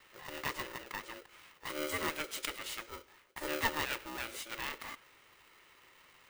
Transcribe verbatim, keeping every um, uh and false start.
안전하게 지켜주시고 건강하게 보내주시기 바랍니다.